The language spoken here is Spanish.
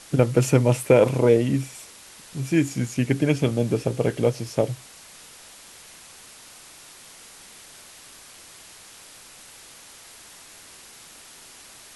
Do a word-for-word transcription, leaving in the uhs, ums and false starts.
La P C Master Race. Sí, sí, sí, ¿qué tienes en mente? O sea, ¿para qué lo vas a usar?